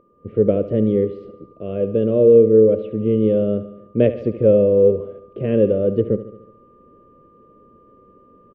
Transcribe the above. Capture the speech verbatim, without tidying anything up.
for about ten years. Uh, I've been all over West Virginia, Mexico, Canada, different